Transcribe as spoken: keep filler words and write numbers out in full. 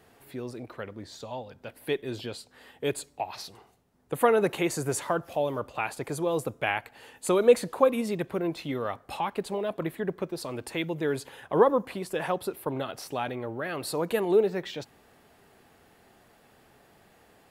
feels incredibly solid. That fit is just, it's awesome. The front of the case is this hard polymer plastic as well as the back, so it makes it quite easy to put into your uh, pockets and whatnot, but if you're to put this on the table, there's a rubber piece that helps it from not sliding around. So again, Lunatics just